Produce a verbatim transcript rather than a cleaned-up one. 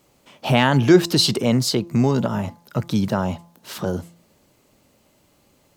Herren løfte sit ansigt mod dig og give dig fred.